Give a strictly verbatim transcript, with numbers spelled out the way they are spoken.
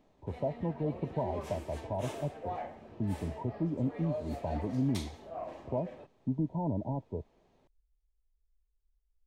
Professional-grade supplies backed by product experts, so you can quickly and easily find what you need. Plus, you can count on access